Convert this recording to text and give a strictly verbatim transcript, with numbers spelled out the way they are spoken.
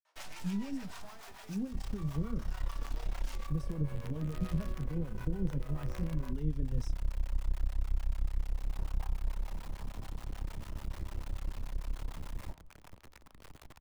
you wouldn't, you wouldn't preserve this sort of wonder. That's the goal. The goal is like, oh, I still want to live in this